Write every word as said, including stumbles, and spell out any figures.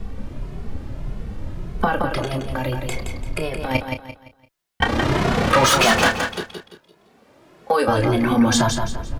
Arkotilenkkarit, teepai, ruskeat, oivallinen homosas.